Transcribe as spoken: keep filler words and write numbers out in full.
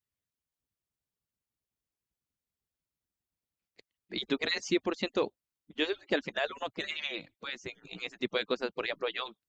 ¿Y tú crees cien por ciento? Yo sé que al final uno cree pues en, en ese tipo de cosas. Por ejemplo, yo